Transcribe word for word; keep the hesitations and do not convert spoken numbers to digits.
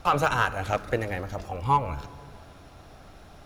ความสะอาดนะครับเป็นยังไงบ้างครับของห้องนะครับ